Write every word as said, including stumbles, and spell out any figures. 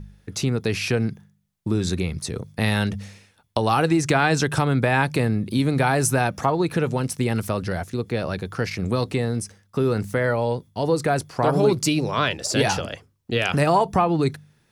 a team that they shouldn't lose a game to. And a lot of these guys are coming back, and even guys that probably could have went to the N F L draft. You look at like a Christian Wilkins, Cleveland Farrell, all those guys probably... Their whole D-line, essentially. Yeah. yeah. They all probably